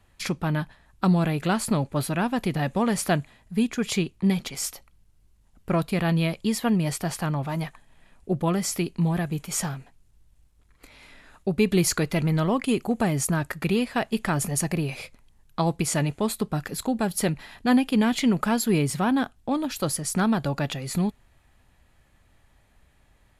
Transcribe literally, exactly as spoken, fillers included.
šupana, a mora i glasno upozoravati da je bolestan, vičući nečist. Protjeran je izvan mjesta stanovanja. U bolesti mora biti sam. U biblijskoj terminologiji guba je znak grijeha i kazne za grijeh, a opisani postupak s gubavcem na neki način ukazuje izvana ono što se s nama događa iznutra.